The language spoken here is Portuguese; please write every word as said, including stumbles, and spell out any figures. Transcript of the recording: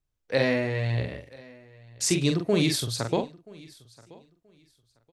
é, seguindo com isso, sacou?